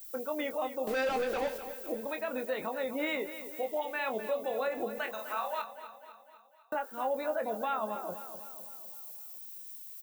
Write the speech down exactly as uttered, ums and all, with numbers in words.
มันก็มีความสุขเลยเราแต่ว่าผมก็ไม่กล้าปฏิเสธเขาไงพี่เพราะพ่อแม่ผมก็บอกว่าให้ผมแต่งกับเขาอะรักเขาพี่เขาแต่งผมบ้าอะ